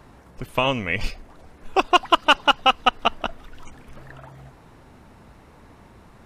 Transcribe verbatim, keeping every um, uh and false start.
They found me.